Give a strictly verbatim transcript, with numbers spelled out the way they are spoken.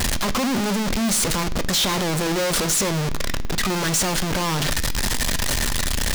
I couldn't live in peace if I put the shadow of a willful sin between myself and God.